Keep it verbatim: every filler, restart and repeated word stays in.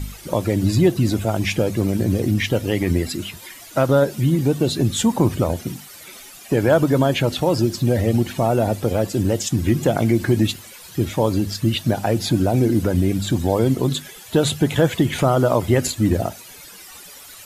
organisiert diese Veranstaltungen in der Innenstadt regelmäßig. Aber wie wird das in Zukunft laufen? Der Werbegemeinschaftsvorsitzende Helmut Fahle hat bereits im letzten Winter angekündigt, den Vorsitz nicht mehr allzu lange übernehmen zu wollen, und das bekräftigt Fahle auch jetzt wieder.